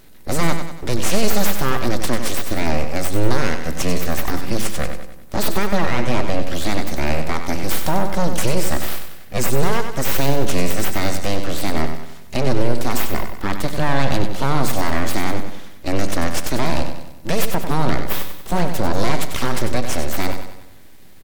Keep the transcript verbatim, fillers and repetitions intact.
That the Jesus taught in the churches today is not the Jesus of history. There's a popular idea being presented today that the historical Jesus is not the same Jesus that is being presented in the New Testament, particularly in Paul's letters and in the church today. These proponents point to alleged contradictions and